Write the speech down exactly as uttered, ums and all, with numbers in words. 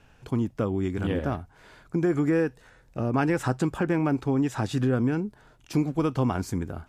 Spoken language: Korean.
톤이 있다고 얘기를 합니다. 예. 근데 그게 만약에 사천팔백만 톤이 사실이라면 중국보다 더 많습니다.